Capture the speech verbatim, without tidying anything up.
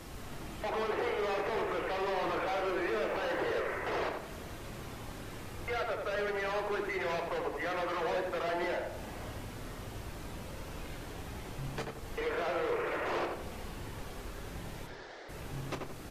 Оглушение автобуса Столового ходу «Звездная пять». Я стою не около синего автобуса, я на другой стороне. Перехожу.